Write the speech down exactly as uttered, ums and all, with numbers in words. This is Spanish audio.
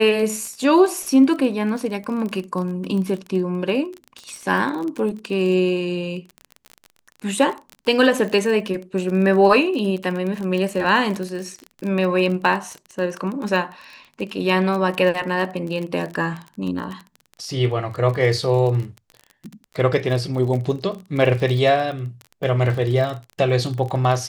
Pues, yo siento que ya no sería como que con incertidumbre, quizá, porque, pues ya, tengo la certeza de que, pues, me voy y también mi familia se va, entonces me voy en paz, ¿sabes cómo? O sea, de que ya no va a quedar nada pendiente acá, ni nada. Sí, bueno, creo que eso, mm, creo que tienes un muy buen punto. Me refería, mm, pero me refería tal vez un poco más